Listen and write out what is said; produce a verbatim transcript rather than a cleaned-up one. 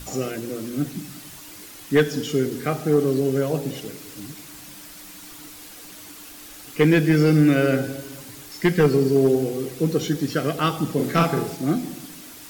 sein dann. Ne? Jetzt einen schönen Kaffee oder so wäre auch nicht schlecht. Ne? Kennt ihr diesen, äh, es gibt ja so, so unterschiedliche Arten von Kaffees, ne?